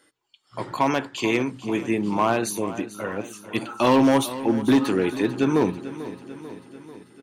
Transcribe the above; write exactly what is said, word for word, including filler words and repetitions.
A comet came within miles of the Earth; it almost obliterated the Moon.